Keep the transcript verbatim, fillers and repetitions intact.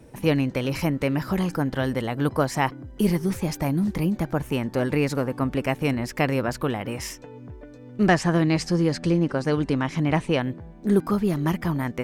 La alimentación inteligente mejora el control de la glucosa y reduce hasta en un treinta por ciento el riesgo de complicaciones cardiovasculares. Basado en estudios clínicos de última generación, Glucovia marca un antes